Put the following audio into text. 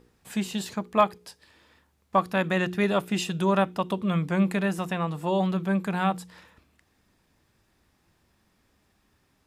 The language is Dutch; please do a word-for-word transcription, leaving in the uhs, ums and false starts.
affiches geplakt. Pak dat je bij de tweede affiche door hebt dat op een bunker is, dat hij naar de volgende bunker gaat.